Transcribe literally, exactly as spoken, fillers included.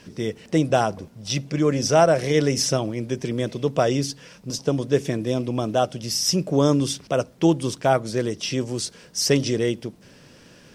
tem dado de priorizar a reeleição em detrimento do país, nós estamos defendendo um mandato de cinco anos para todos os cargos eletivos sem direito.